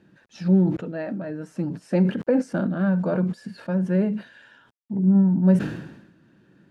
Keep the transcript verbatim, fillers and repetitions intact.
junto, né? Mas assim, sempre pensando, ah, agora eu preciso fazer uma